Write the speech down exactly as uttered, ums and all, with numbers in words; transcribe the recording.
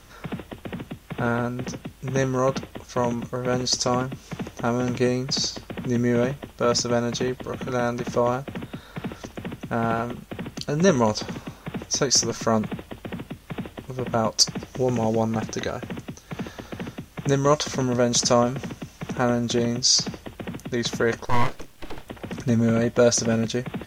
and Nimrod from Revenge Time, Hammer and Geens, Nimue, Burst of Energy, Broccolandi Fire, um, and Nimrod takes to the front with about one mile one left to go. Nimrod from Revenge Time, Hammer and Geens, leaves three o'clock, Nimue, Burst of Energy,